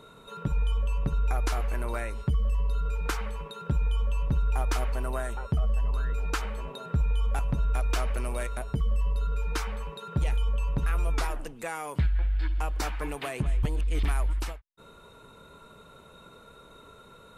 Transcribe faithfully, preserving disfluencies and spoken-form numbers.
Up, up and away. Up, up and away. Up, up, up and away. Up. Yeah, I'm about to go. Up, up and away. When you eat out.